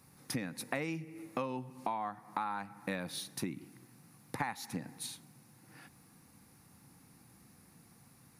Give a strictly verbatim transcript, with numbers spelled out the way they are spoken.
tense. A O R I S T. Past tense.